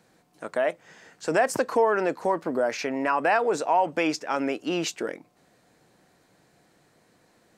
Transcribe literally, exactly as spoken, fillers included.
Okay? So that's the chord and the chord progression. Now that was all based on the E string.